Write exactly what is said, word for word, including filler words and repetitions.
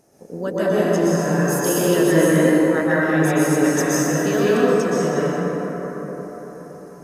What that means is the state doesn't recognize the sex field